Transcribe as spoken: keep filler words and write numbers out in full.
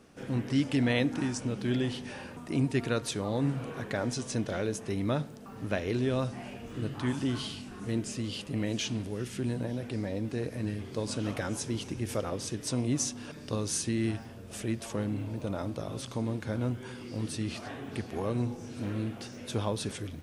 Und die gemeint ist natürlich die Integration ein ganz zentrales Thema, weil ja natürlich, wenn sich die Menschen wohlfühlen in einer Gemeinde, eine, das eine ganz wichtige Voraussetzung ist, dass sie friedvoll miteinander auskommen können und sich geborgen und zu Hause fühlen.